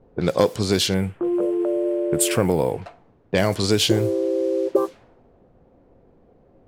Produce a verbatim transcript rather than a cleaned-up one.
In the up position, it's tremolo. Down position,